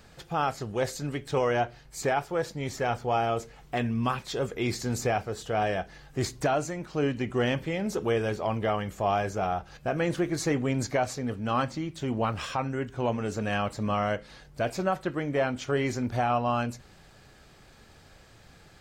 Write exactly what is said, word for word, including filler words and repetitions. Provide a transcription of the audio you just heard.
Parts of Western Victoria, southwest New South Wales and much of eastern South Australia. This does include the Grampians where those ongoing fires are. That means we could see winds gusting of ninety to one hundred kilometres an hour tomorrow. That's enough to bring down trees and power lines.